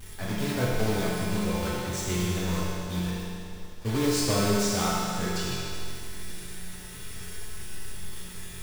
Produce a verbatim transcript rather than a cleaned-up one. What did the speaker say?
I began by pulling up from the roller and stating them out even. The wheel spun and stopped thirteen.